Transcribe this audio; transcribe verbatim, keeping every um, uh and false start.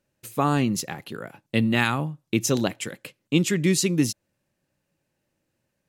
defines Acura. And now it's electric. Introducing the